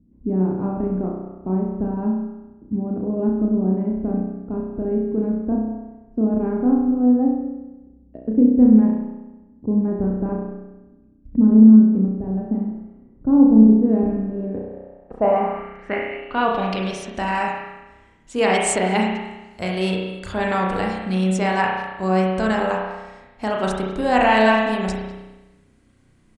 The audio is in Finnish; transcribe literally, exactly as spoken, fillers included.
ja aurinko paistaa mun ullakkohuoneiston kattoikkunasta suoraan kasvoille. Sitten mä, kun mä, tota, mä olin hankkinut tällaisen kaupunkipyörän, niin se, se kaupunki, missä tää sijaitsee, eli Grenoble, niin siellä voi todella helposti pyöräillä. Niin mä